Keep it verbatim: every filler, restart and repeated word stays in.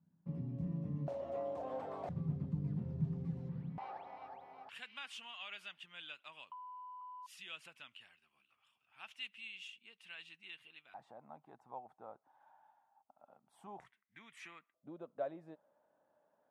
خدمت شما عارضم که ملت آقا سیاستم کرده والا به خدا. هفته پیش یه تراژدی خیلی وحشتناک اتفاق افتاد. سوخت، دود شد، دود غلیظ